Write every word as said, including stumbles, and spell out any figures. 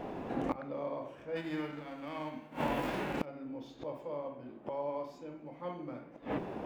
على خير الأنام المصطفى بالقاسم محمد